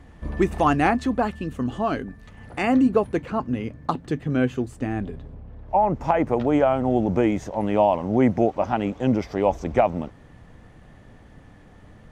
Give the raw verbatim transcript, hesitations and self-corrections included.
With financial backing from home, Andy got the company up to commercial standard. On paper, we own all the bees on the island. We bought the honey industry off the government.